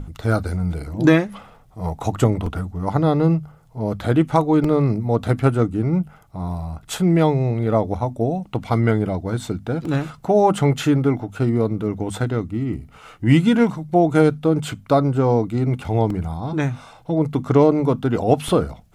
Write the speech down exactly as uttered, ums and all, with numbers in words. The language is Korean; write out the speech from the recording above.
돼야 되는데요. 네. 어, 걱정도 되고요. 하나는 어, 대립하고 있는 뭐 대표적인 어, 친명이라고 하고 또 반명이라고 했을 때 네. 그 정치인들, 국회의원들 그 세력이 위기를 극복했던 집단적인 경험이나 네. 혹은 또 그런 것들이 없어요.